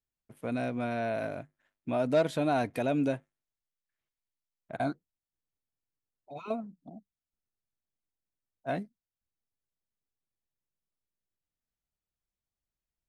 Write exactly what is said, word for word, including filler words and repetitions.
فانا ما ما اقدرش انا على الكلام ده يعني. اه. اي.